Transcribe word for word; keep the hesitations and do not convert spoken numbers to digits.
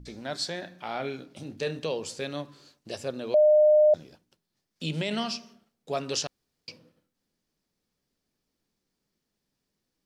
asignarse al intento obsceno de hacer negocio con la sanidad. Y menos cuando sabemos